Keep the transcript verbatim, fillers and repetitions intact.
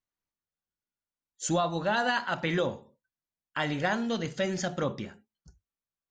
Su abogada apeló, alegando defensa propia.